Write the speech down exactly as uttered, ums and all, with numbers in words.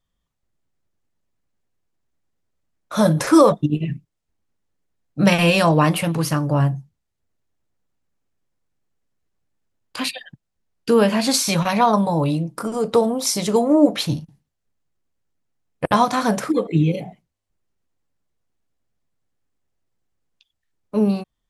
很特别，没有，完全不相关。他是，对，他是喜欢上了某一个东西，这个物品，然后它很特别。嗯，